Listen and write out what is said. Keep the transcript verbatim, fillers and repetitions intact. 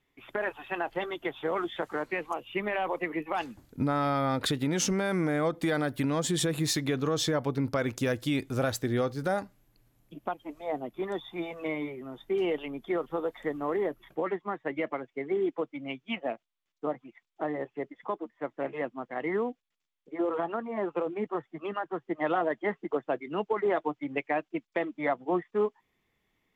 Καλησπέρα σας, ένα Θέμη, και σε όλους τους ακροατές μας σήμερα από τη Βρισβάνη. Να ξεκινήσουμε με ό,τι ανακοινώσεις έχει συγκεντρώσει από την παροικιακή δραστηριότητα. Υπάρχει μια ανακοίνωση, είναι η γνωστή ελληνική ορθόδοξη ενορία της πόλης μας, Αγία Παρασκευή, υπό την αιγίδα του Αρχιεπισκόπου της Αυστραλίας Μακαρίου. Διοργανώνει εκδρομή προσκυνήματος στην Ελλάδα και στην Κωνσταντινούπολη από την δεκαετή πέμπτη Αυγούστου